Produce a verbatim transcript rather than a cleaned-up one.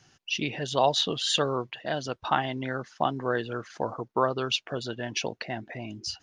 She has also served as a pioneer fundraiser for her brother's presidential campaigns.